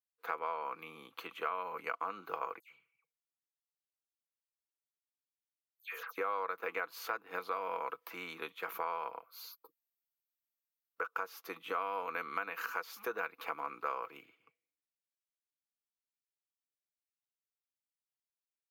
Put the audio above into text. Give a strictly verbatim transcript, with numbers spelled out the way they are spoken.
توانی که جای آن داری. اختیارت اگر صد هزار تیر جفاست، به قصد جان من خسته در کمان داری.